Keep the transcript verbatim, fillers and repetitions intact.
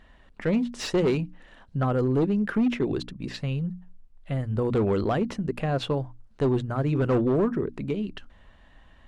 Strange to say, not a living creature was to be seen, and though there were lights in the castle, there was not even a warder at the gate.